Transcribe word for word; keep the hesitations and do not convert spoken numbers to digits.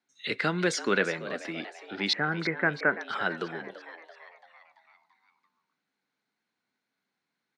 އެކަންވެސް ކުރެވެން އޮތީ ވިޝާންގެ ކަންތައް ހައްލުވުމުން